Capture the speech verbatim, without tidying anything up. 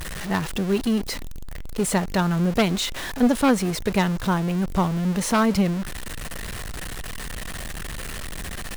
and after we eat." He sat down on the bench, and the Fuzzies began climbing upon and beside him.